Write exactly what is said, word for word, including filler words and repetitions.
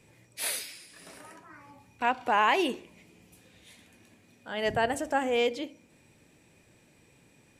Papai? Ainda tá nessa tua rede?